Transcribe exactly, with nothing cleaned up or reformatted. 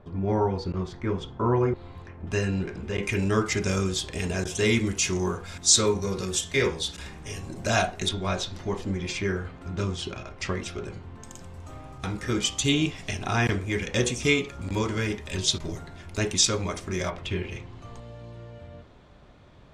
morals and those skills early, then they can nurture those, and as they mature, so go those skills. And that is why it's important for me to share those uh, traits with them. I'm Coach T, and I am here to educate, motivate, and support. Thank you so much for the opportunity.